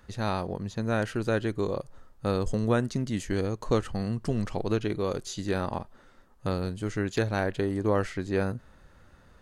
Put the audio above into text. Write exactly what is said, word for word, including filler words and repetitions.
一下，我们现在是在这个呃宏观经济学课程众筹的这个期间啊，呃，就是接下来这一段时间，